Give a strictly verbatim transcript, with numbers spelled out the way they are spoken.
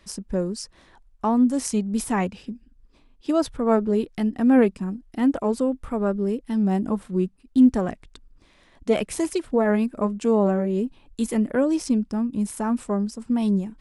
suppose, on the seat beside him. He was probably an American and also probably a man of weak intellect. The excessive wearing of jewelry is an early symptom in some forms of mania.